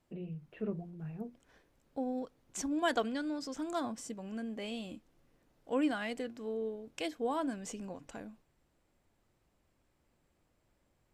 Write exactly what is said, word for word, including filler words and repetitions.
네, 주로 먹나요? 어, 정말 남녀노소 상관없이 먹는데 어린 아이들도 꽤 좋아하는 음식인 것 같아요.